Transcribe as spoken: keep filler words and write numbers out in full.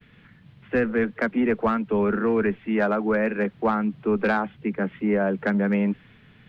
serve capire quanto orrore sia la guerra e quanto drastica sia il cambiamento